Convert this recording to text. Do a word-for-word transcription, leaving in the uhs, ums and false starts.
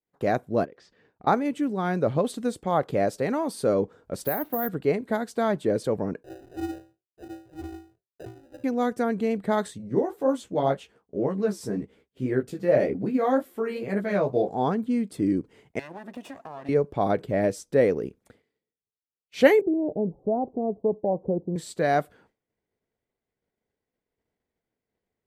Athletics. I'm Andrew Lyon, the host of this podcast, and also a staff writer for Gamecocks Digest over on Locked On Gamecocks, your first watch or listen here today. We are free and available on YouTube, and wherever you get your audio podcasts daily. Shane Beal and South Carolina football coaching staff